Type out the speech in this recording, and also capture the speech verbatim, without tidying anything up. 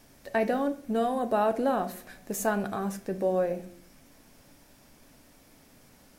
I don't know about love, the son asked the boy.